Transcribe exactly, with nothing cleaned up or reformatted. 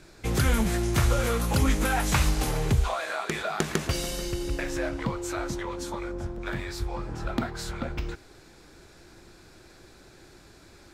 Boom, boom, új Pest! Hajrá világ! ezernyolcszáznyolcvanöt nehéz volt, de megszületett.